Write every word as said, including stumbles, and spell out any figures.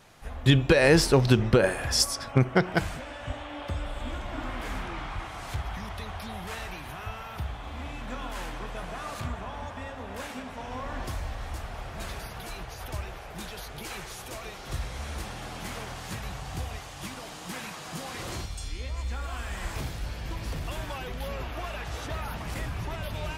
The best of the best.